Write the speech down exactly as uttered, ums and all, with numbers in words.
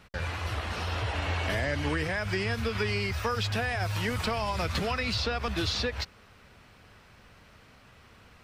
And we have the end of the first half. Utah on a twenty-seven to six